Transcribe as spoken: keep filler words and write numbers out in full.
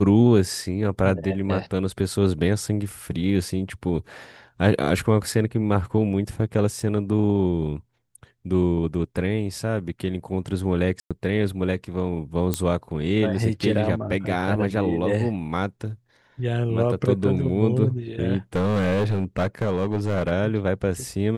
cru, assim, a parada dele É, matando as pessoas bem a sangue frio, assim, tipo. a- Acho que uma cena que me marcou muito foi aquela cena do. Do, do trem, sabe? Que ele encontra os moleques do trem, os moleques vão, vão zoar com ele, vai não sei o que, ele retirar já uma, pega a a cara arma, já dele, logo é. mata, E alô mata pra todo todo mundo. mundo já. Então, é, já não taca logo os aralhos, vai pra cima.